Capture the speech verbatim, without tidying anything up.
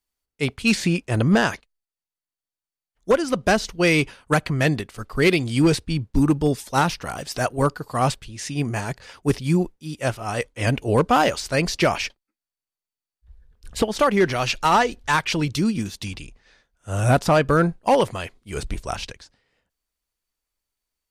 a P C, and a Mac. What is the best way recommended for creating U S B bootable flash drives that work across P C, Mac with U E F I and or BIOS? Thanks, Josh. So we'll start here, Josh. I actually do use D D. Uh, that's how I burn all of my U S B flash sticks.